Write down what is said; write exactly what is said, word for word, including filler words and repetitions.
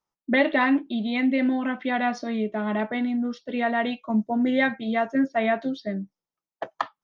Bertan, hirien demografia-arazoei eta garapen industrialari konponbideak bilatzen saiatu zen.